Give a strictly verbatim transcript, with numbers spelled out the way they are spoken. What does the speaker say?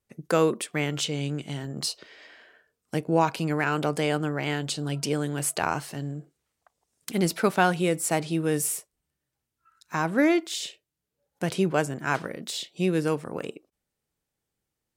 goat ranching and like walking around all day on the ranch and like dealing with stuff. And in his profile, he had said he was average, but he wasn't average. He was overweight.